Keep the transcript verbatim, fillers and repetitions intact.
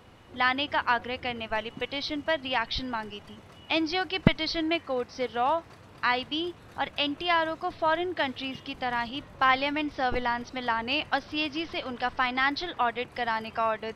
लाने का आग्रह करने वाली पिटीशन पर रिएक्शन मांगी थी। एनजीओ की पिटीशन में कोर्ट से रॉ, आईबी और एनटीआरओ को फॉरेन कंट्रीज की तरह ही पार्लियामेंट सर्विलांस में लाने और सीएजी से उनका फाइनेंशियल ऑडिट कराने का ऑर्डर